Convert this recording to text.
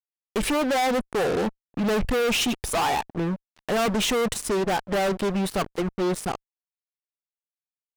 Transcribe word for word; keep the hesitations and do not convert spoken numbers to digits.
If you're there before, you may throw a sheep's eye at me, and I'll be sure to see that they'll give you something for yourself.